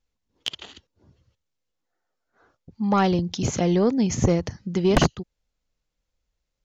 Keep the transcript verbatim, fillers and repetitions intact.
маленький соленый сет две штуки